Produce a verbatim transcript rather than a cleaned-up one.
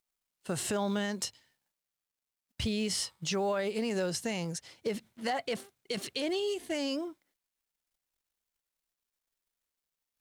fulfillment, peace, joy, any of those things. If that, if, if anything